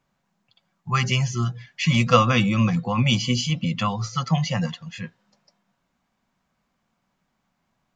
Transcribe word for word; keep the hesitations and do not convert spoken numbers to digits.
威金斯是一个位于美国密西西比州斯通县的城市。